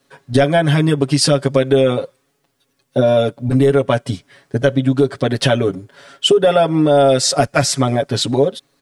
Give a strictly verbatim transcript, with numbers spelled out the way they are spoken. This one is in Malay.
jangan hanya berkisar kepada Uh, bendera parti tetapi juga kepada calon. So dalam uh, atas semangat tersebut,